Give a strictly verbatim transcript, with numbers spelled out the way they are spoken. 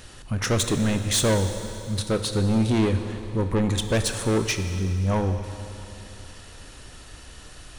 I trust it may be so, and that the new year will bring us better fortune than the old.